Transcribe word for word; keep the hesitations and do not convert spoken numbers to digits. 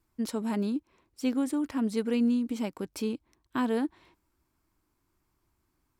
सभानि जिगुजौ थामजिब्रैनि बिसायख'थि आरो